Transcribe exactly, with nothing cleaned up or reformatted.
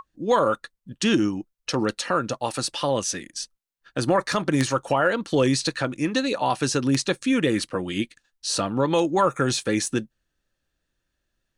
work due to return-to-office policies. As more companies require employees to come into the office at least a few days per week, some remote workers face the